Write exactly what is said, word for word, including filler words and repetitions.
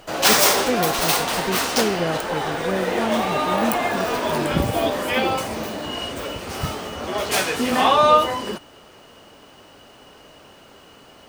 It's irritated to be so well fitted where one had least